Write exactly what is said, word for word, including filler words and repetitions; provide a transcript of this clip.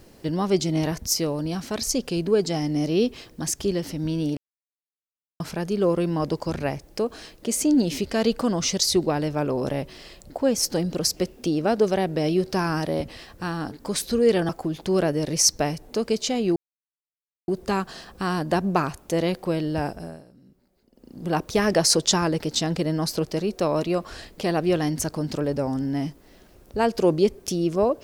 le nuove generazioni a far sì che i due generi, maschile e femminile, fra di loro in modo corretto, che significa riconoscersi uguale valore. Questo in prospettiva dovrebbe aiutare a costruire una cultura del rispetto che ci aiuta ad abbattere quel la piaga sociale che c'è anche nel nostro territorio, che è la violenza contro le donne. L'altro obiettivo